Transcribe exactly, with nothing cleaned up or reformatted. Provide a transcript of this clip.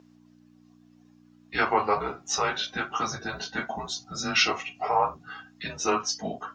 Er war lange Zeit der Präsident der Kunstgesellschaft Pan in Salzburg.